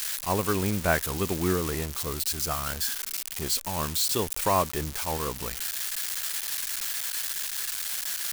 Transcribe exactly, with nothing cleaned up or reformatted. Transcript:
Oliver leaned back a little wearily and closed his eyes. His arms still throbbed intolerably.